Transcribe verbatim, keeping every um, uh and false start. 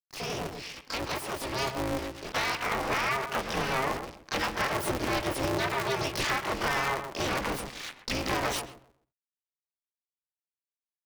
And this has written about a while ago, and I thought it's important we never really talk about, you know, because people